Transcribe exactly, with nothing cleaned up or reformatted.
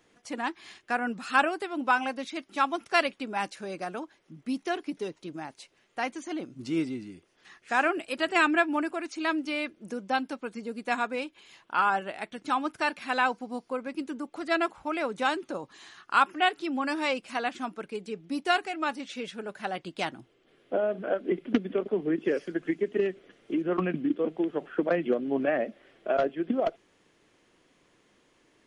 না, কারণ ভারত এবং বাংলাদেশের চমৎকার একটি ম্যাচ হয়ে গেল, বিতর্কিত একটি ম্যাচ, তাই তো সেলিম? জি জি জি কারণ এটাতে আমরা মনে করেছিলাম যে দুর্দান্ত প্রতিযোগিতা হবে আর একটা চমৎকার খেলা উপভোগ করবে, কিন্তু দুঃখজনক হলেও জয়ন্ত, আপনার কি মনে হয় এই খেলা সম্পর্কে যে বিতর্কের মাঝে শেষ হলো খেলাটি কেন? একটু তো বিতর্ক হয়েছে, আসলে ক্রিকেটে এই ধরনের বিতর্ক সবসময় জন্ম নেয়, যদিও